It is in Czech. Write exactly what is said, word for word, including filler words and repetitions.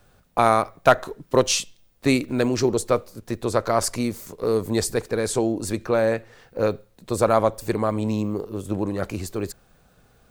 A tak proč ty nemůžou dostat tyto zakázky v, v městech, které jsou zvyklé to zadávat firmám jiným z důvodu nějakých historických?